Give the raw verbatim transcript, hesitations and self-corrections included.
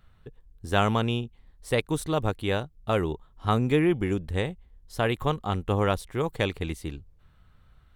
Germany, Czechoslovakia আৰু হাংগেৰীৰ বিৰুদ্ধে চাৰিখন আন্তঃৰাষ্ট্ৰীয় খেল খেলিছিল।